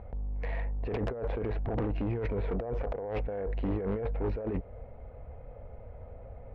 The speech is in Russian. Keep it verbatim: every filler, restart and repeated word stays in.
Делегацию Республики Южный Судан сопровождает к ее месту в зале